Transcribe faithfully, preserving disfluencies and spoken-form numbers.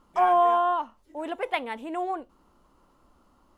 โอ้อุ้ยแล้วไปแต่งงานที่นู่น